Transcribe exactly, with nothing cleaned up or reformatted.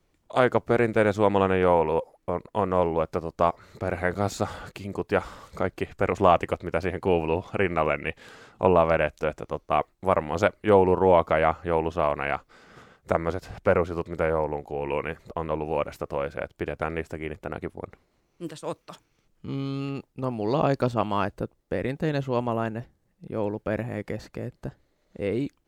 aika perinteinen suomalainen joulu on, on ollut, että tota, perheen kanssa kinkut ja kaikki peruslaatikot, mitä siihen kuuluu rinnalle, niin ollaan vedetty, että tota, varmaan se jouluruoka ja joulusauna ja tämmöiset perusjutut, mitä jouluun kuuluu, niin on ollut vuodesta toiseen, että pidetään niistä kiinni tänäkin vuonna. Mitäs Otto? Mm, no mulla on aika sama, että perinteinen suomalainen jouluperheen kesken, että ei,